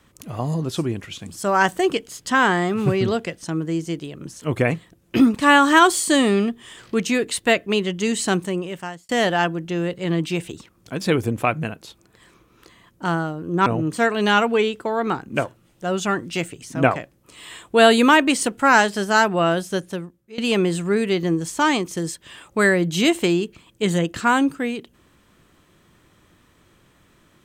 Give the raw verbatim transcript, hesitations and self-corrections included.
Oh, this will be interesting. So I think it's time we look at some of these idioms. Okay. Kyle, how soon would you expect me to do something if I said I would do it in a jiffy? I'd say within five minutes. Uh, not no. Certainly not a week or a month. No. Those aren't jiffies. Okay. No. Well, you might be surprised, as I was, that the idiom is rooted in the sciences, where a jiffy is a concrete